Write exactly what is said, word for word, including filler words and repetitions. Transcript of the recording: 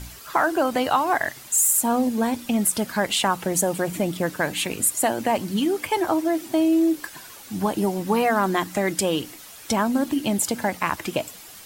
cargo they are. So let Instacart shoppers overthink your groceries so that you can overthink what you'll wear on that third date. Download the Instacart app to get